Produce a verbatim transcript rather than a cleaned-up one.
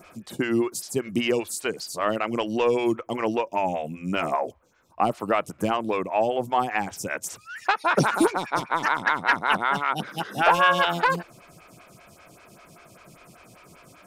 to Symbiosis. All right, I'm going to load. I'm going to load. Oh, no. I forgot to download all of my assets.